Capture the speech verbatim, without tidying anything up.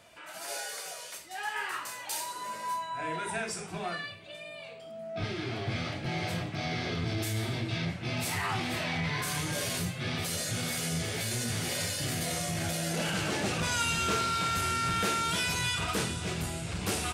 Hey, let's have some fun.